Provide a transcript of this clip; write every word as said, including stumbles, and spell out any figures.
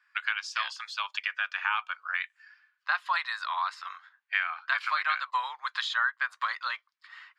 who kind of sells yeah. himself to get that to happen, right? That fight is awesome. Yeah. That fight really on the boat with the shark that's bite, like,